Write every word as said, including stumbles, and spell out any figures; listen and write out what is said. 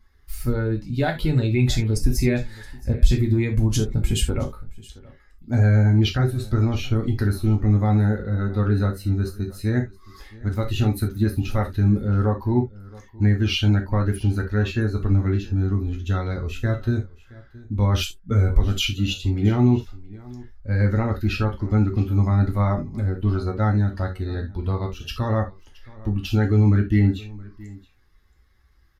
W jakie największe inwestycje przewiduje budżet na przyszły rok? Mieszkańców z pewnością interesują planowane do realizacji inwestycje. W dwa tysiące dwudziestym czwartym roku najwyższe nakłady w tym zakresie zaplanowaliśmy również w dziale oświaty, bo aż ponad trzydzieści milionów. W ramach tych środków będą kontynuowane dwa duże zadania, takie jak budowa przedszkola publicznego numer pięć